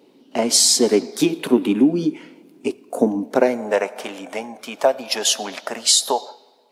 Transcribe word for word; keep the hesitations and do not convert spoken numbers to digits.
essere dietro di Lui e comprendere che l'identità di Gesù il Cristo